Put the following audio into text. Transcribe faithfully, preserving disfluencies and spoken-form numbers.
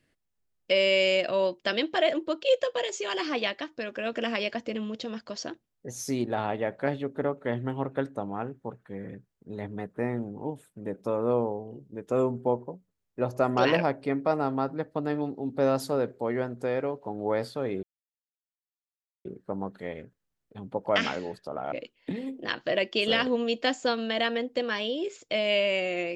Eh, o también pare- un poquito parecido a las hallacas, pero creo que las hallacas tienen mucho más cosas. Sí, las hallacas yo creo que es mejor que el tamal porque les meten, uf, de todo, de todo un poco. Los tamales Claro. aquí en Panamá les ponen un, un pedazo de pollo entero con hueso y, y como que es un poco de Ah, mal gusto, la verdad. ok. No, pero aquí las Sí. humitas son meramente maíz, eh,